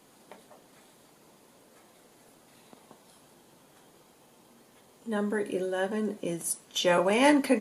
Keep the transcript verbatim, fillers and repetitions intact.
Number eleven is Joanne.